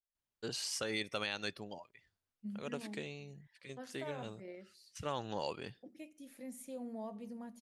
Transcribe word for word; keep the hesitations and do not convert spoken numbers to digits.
sair também à noite um hobby. Agora Não, fiquei, fiquei lá está, intrigado. vês? Será um hobby? O que é que diferencia um hobby de uma